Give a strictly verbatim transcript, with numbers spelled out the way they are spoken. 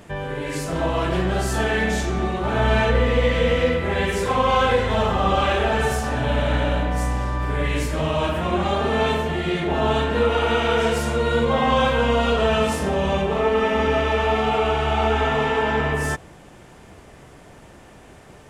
Praise God in the sanctuary, praise God in the highest heavens, praise God for earthly wonders, who marvelous for words.